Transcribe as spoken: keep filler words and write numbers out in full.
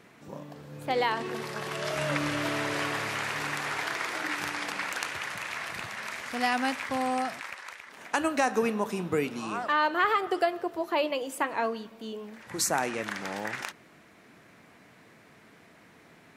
salamat. Salamat po. Anong gagawin mo, Kimberly? Um, hahandugan ko po kayo ng isang awitin. Husayan mo.